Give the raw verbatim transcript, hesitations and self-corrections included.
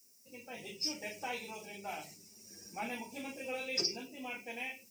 ಹೆಚ್ಚು ಡೆತ್ ಆಗಿರೋದ್ರಿಂದ ಮಾನ್ಯ ಮುಖ್ಯಮಂತ್ರಿಗಳಲ್ಲಿ ವಿನಂತಿ ಮಾಡ್ತೇನೆ.